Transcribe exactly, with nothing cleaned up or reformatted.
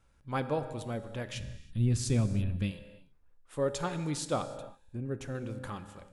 My bulk was my protection, and he assailed me in vain. For a time we stopped, then returned to the conflict.